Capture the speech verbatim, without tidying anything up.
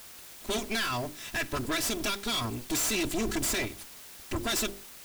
Quote now at Progressive dot com to see if you could save. Progressive...